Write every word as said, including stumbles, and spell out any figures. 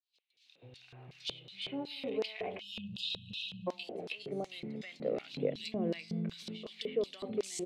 Show me where I can see eight spent projects, or like official documents